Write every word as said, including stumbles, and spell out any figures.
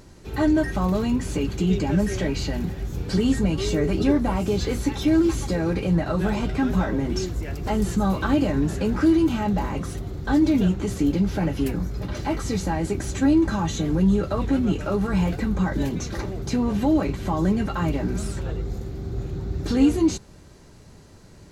And the following safety demonstration. Please make sure that your baggage is securely stowed in the overhead compartment, and small items, including handbags, underneath the seat in front of you. Exercise extreme caution when you open the overhead compartment to avoid falling of items. Please ensure